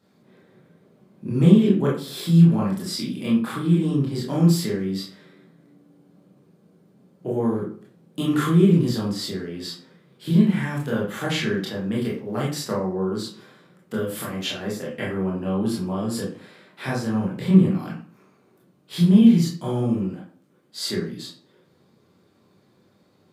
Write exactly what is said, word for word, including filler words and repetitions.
made it what he wanted to see, and creating his own series, or in creating his own series, he didn't have the pressure to make it like Star Wars, the franchise that everyone knows and loves and has their own opinion on. He made his own series.